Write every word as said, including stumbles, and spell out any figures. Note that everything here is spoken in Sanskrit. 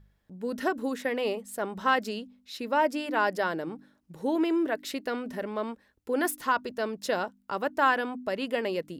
बुधभूषणे सम्भाजी शिवाजीराजानं भूमिं रक्षितं धर्मं पुनःस्थापितं च अवतारं परिगणयति।